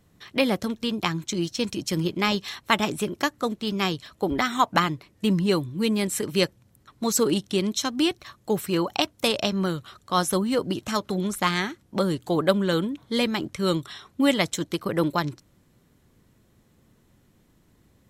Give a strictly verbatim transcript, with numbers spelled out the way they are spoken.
Đây là thông tin đáng chú ý trên thị trường hiện nay và đại diện các công ty này cũng đã họp bàn tìm hiểu nguyên nhân sự việc. Một số ý kiến cho biết cổ phiếu ép tê em có dấu hiệu bị thao túng giá bởi cổ đông lớn Lê Mạnh Thường, nguyên là Chủ tịch Hội đồng Quản trị.